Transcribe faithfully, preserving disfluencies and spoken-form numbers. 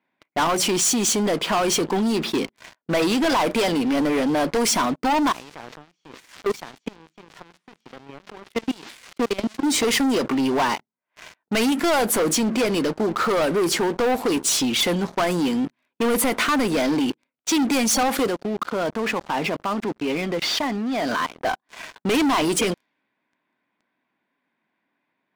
然后去细心的挑一些工艺品。每一个来店里面的人呢，都想多买一点东西，都想尽一尽他们自己的绵薄之力，就连中学生也不例外。每一个走进店里的顾客，瑞秋都会起身欢迎，因为在他的眼里，进店消费的顾客都是怀着帮助别人的善念来的，每买一件